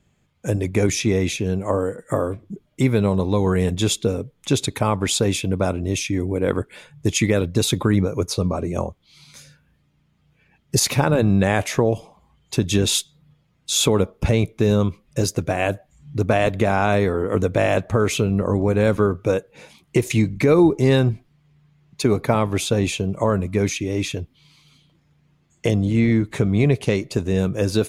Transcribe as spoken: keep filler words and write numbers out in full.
a negotiation or or even on a lower end, just a just a conversation about an issue or whatever that you got a disagreement with somebody on. It's kind of natural to just sort of paint them as the bad the bad guy or, or the bad person or whatever. But if you go in to a conversation or a negotiation and you communicate to them as if